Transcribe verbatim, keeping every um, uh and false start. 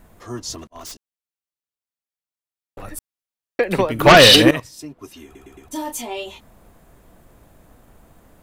Heard some of the bosses. Keeping quiet, eh? Sync with you. Date.